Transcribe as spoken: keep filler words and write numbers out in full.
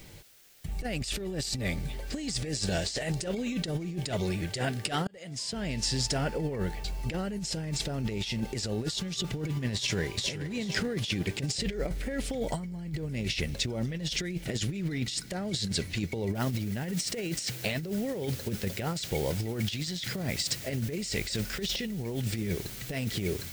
Thanks for listening. Please visit us at w w w dot god and sciences dot org. God and Science Foundation is a listener-supported ministry, and we encourage you to consider a prayerful online donation to our ministry as we reach thousands of people around the United States and the world with the gospel of Lord Jesus Christ and basics of Christian worldview. Thank you.